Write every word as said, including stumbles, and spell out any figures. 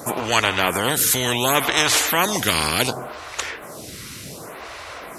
one another, for love is from God.